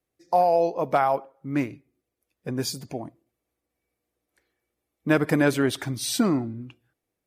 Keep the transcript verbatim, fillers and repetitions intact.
all about me. And this is the point. Nebuchadnezzar is consumed